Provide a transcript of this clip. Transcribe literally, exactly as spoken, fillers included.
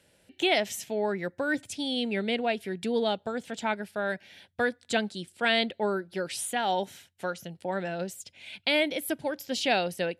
gifts for your birth team, your midwife, your doula, birth photographer, birth junkie friend, or yourself, first and foremost. And it supports the show. So it